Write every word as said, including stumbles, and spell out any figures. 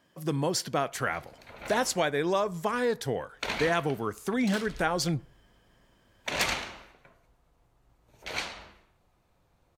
The most about travel. That's why they love Viator. They have over three hundred thousand